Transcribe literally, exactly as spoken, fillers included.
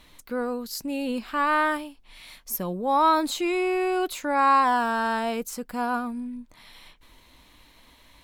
Girls knee high, so won't you try to come?